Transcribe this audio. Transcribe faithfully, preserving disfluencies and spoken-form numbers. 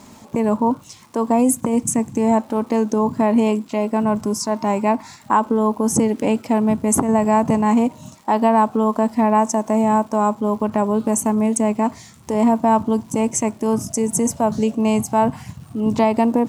रहो। तो गाइस देख सकते हो यहाँ टोटल दो घर है, एक ड्रैगन और दूसरा टाइगर। आप लोगों को सिर्फ एक घर में पैसे लगा देना है। अगर आप लोगों का घर आ जाता है यहाँ तो आप लोगों को डबल पैसा मिल जाएगा। तो यहाँ पे आप लोग देख सकते हो जिस जिस पब्लिक ने इस बार ड्रैगन पे